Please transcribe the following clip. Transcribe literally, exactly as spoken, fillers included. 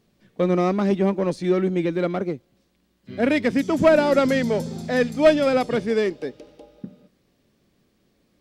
cuando nada más ellos han conocido a Luis Miguel de la Margue. Enrique, si tú fueras ahora mismo el dueño de la Presidente,